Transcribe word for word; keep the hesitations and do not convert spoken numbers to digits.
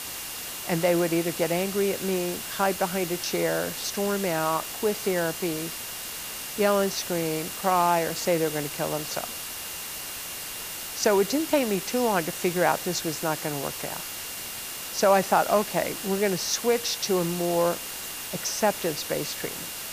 And they would either get angry at me, hide behind a chair, storm out, quit therapy, yell and scream, cry, or say they're going to kill themselves. So it didn't take me too long to figure out this was not going to work out. So I thought, okay, we're going to switch to a more acceptance-based treatment.